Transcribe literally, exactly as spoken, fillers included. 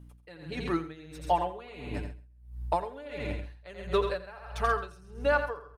in Hebrew means on a wing. On a wing. And, the, and that term is never